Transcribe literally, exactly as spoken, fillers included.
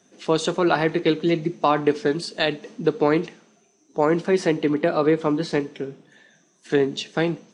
First of all, I have to calculate the path difference at the point zero point five centimeter away from the central fringe. Fine.